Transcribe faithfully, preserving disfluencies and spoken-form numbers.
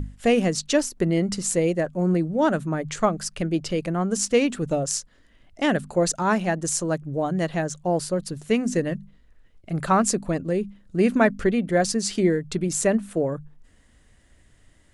Faye has just been in to say that only one of my trunks can be taken on the stage with us. And of course I had to select one that has all sorts of things in it, and consequently leave my pretty dresses here to be sent for.